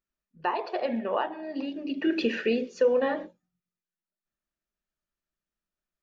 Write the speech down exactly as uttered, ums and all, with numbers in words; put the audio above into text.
Weiter im Norden liegen die Duty-Free-Zone